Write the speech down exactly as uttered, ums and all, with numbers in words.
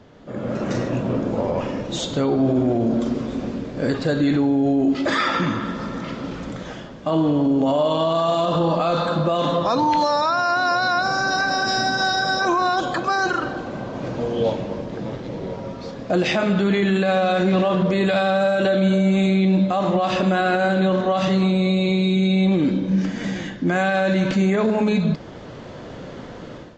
استووا اعتدلوا الله أكبر الله أكبر الحمد لله رب العالمين الرحمن الرحيم مالك يوم الدين